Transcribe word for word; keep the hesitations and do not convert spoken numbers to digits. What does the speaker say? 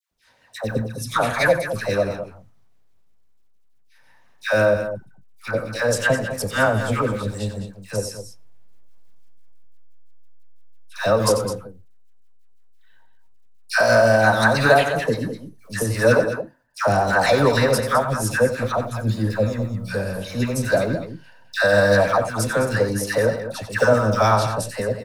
فأنت بتسمع حاجة بتتخيلها. ف ف ده اسمها اسمها visual imagination yes. خيال بصري. آآ عندي بقى الحتّة دي بزيادة، فأنا أي أغنية باسمعها بالذات لو حد مش بيغني بfeelings أوي، آآ حد مثلًا زي سهيلة، عشان كده أنا باعشق سهيلة.